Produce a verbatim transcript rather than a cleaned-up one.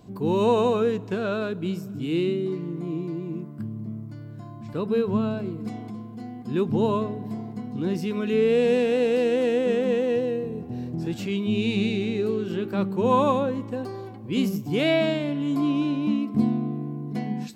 Какой-то бездельник, что бывает любовь на земле, сочинил же какой-то бездельник